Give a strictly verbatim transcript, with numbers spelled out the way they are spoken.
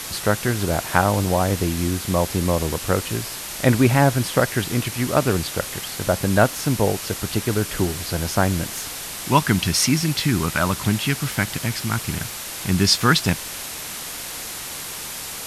instructors about how and why they use multimodal approaches, and we have instructors interview other instructors about the nuts and bolts of particular tools and assignments. Welcome to Season two of Eloquentia Perfecta Ex Machina. In this first episode,